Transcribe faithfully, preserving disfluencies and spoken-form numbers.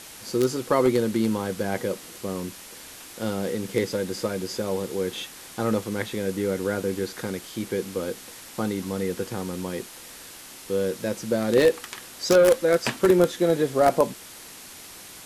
So this is probably going to be my backup phone uh, in case I decide to sell it, which I don't know if I'm actually going to do. I'd rather just kind of keep it, but if I need money at the time I might. But that's about it. So that's pretty much going to just wrap up